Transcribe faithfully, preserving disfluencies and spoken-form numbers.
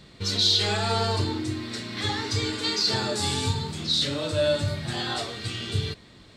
To show how deep is your love, how deep.